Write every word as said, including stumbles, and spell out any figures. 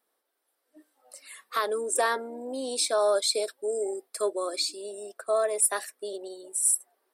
هنوزم میشه عاشق بود تو باشی کار سختی نیست